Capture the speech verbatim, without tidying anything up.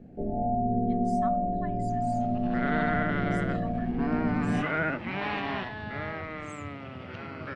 In some places, the ground is covered with